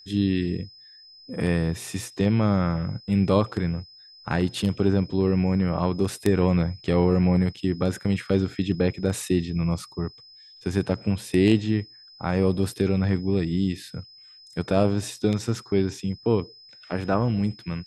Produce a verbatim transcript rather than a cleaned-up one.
de é, sistema endócrino. Aí tinha, por exemplo, o hormônio aldosterona, que é o hormônio que basicamente faz o feedback da sede no nosso corpo. Se você tá com sede, aí a aldosterona regula isso. Eu tava assistindo essas coisas assim, pô, ajudava muito, mano.